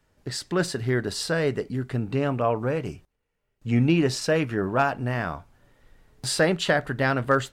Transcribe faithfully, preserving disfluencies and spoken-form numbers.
explicit here to say that you're condemned already. You need a Savior right now. Same chapter down in verse